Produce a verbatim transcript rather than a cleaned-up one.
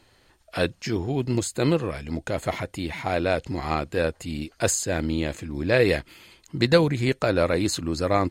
الجهود مستمرة لمكافحة حالات معاداة السامية في الولاية. بدوره قال رئيس الوزراء